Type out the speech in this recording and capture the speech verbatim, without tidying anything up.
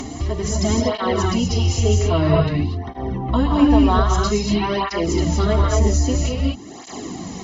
For the standardized D T C code, only the last two characters define the specific